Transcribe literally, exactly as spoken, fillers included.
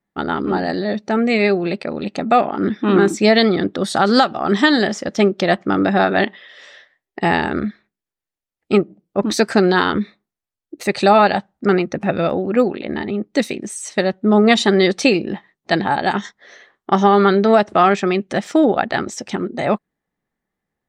man ammar mm. eller, utan det är olika olika barn. Mm. Man ser den ju inte hos alla barn heller, så jag tänker att man behöver eh, in, också kunna förklara att man inte behöver vara orolig när det inte finns. För att många känner ju till den här, och har man då ett barn som inte får den så kan det också